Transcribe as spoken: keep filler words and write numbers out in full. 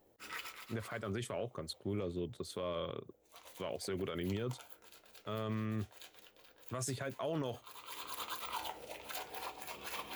Der Fight an sich war auch ganz cool, also das war, war auch sehr gut animiert. Ähm, was ich halt auch noch